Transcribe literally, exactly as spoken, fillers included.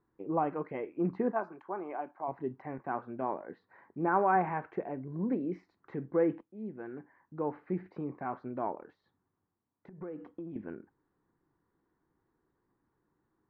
like, okay, in two thousand twenty, I profited ten thousand dollars. Now I have to at least, to break even, go fifteen thousand dollars. To break even.